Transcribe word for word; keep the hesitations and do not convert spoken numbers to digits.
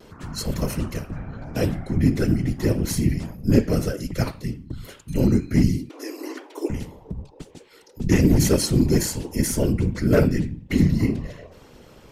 centrafricain. Un coup d'état militaire ou civil n'est pas à écarter dans le pays des mille collines. Denis Sassou Nguesso est sans doute l'un des piliers